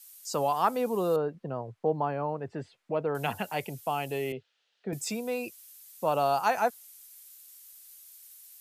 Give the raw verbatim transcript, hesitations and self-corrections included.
So I'm able to, you know, hold my own. It's just whether or not I can find a good teammate. But uh, I, I've